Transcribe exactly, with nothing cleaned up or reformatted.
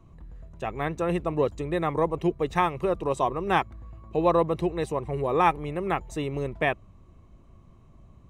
จากนั้นเจ้าหน้าที่ตำรวจจึงได้นำรถบรรทุกไปชั่งเพื่อตรวจสอบน้ำหนักเพราะว่ารถบรรทุกในส่วนของหัวลากมีน้ำหนัก สี่หมื่นแปด